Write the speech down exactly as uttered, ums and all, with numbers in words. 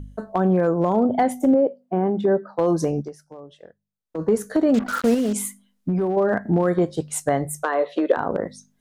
on your loan estimate and your closing disclosure. So this could increase your mortgage expense by a few dollars.